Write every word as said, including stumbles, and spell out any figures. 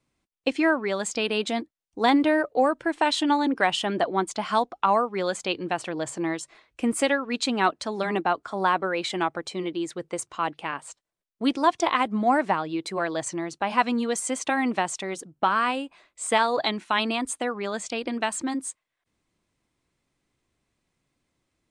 If you're a real estate agent, lender, or professional in Gresham that wants to help our real estate investor listeners, consider reaching out to learn about collaboration opportunities with this podcast. We'd love to add more value to our listeners by having you assist our investors buy, sell, and finance their real estate investments.